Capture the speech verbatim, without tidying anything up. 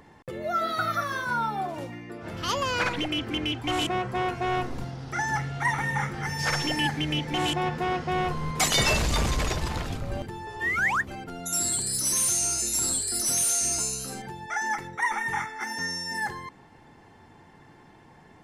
Whoa! Hello!